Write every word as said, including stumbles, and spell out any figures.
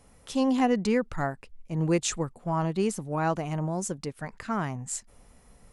King had a deer park in which were quantities of wild animals of different kinds.